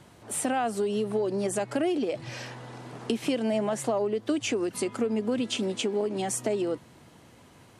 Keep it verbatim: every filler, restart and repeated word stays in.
Сразу его не закрыли, эфирные масла улетучиваются, и кроме горечи ничего не остается.